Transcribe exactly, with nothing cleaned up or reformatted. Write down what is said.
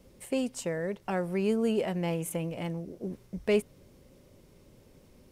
featured are really amazing and based